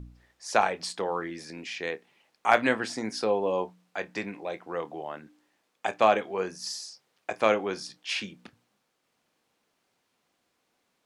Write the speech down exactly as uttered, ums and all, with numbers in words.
side stories and shit. I've never seen Solo. I didn't like Rogue One. I thought it was I thought it was cheap.